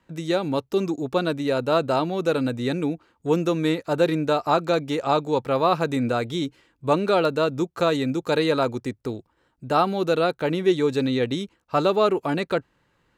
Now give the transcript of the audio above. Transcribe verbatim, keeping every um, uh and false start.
ನದಿಯ ಮತ್ತೊಂದು ಉಪನದಿಯಾದ ದಾಮೋದರ ನದಿಯನ್ನು, ಒಂದೊಮ್ಮೆ ಅದರಿಂದ ಆಗಾಗ್ಗೆ ಆಗುವ ಪ್ರವಾಹದಿಂದಾಗಿ ಬಂಗಾಳದ ದುಃಖ ಎಂದು ಕರೆಯಲಾಗುತ್ತಿತ್ತು. ದಾಮೋದರ ಕಣಿವೆ ಯೋಜನೆಯಡಿ ಹಲವಾರು ಅಣೆಕಟ್ಟುಗಳನ್ನು